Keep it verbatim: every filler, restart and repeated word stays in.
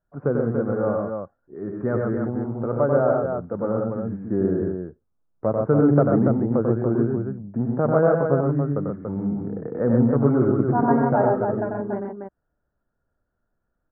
Ou seja, é melhor. Tem a ver com trabalhar, trabalhar de para se alimentar bem, fazer coisas, tem que trabalhar para fazer isso. É muito trabalhoso.